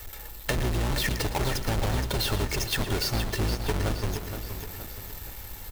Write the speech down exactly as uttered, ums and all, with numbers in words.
Elle devient ensuite correspondante sur les questions de santé de la